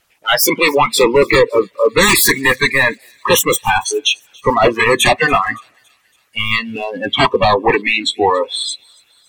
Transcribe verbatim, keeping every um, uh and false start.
I simply want to look at a, a very significant Christmas passage from Isaiah chapter nine and, uh, and talk about what it means for us